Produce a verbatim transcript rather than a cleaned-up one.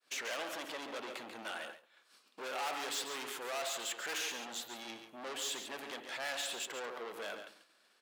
history. I don't think anybody can deny it. But obviously, for us as Christians, the most significant past historical event